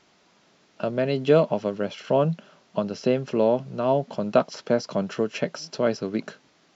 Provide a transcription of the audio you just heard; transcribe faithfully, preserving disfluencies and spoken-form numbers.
a manager of a restaurant on the same floor now conducts pest control checks twice a week